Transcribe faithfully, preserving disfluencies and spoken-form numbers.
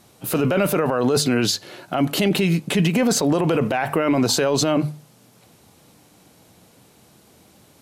For the benefit of our listeners, um, Kim, could you, could you give us a little bit of background on the Sail Zone?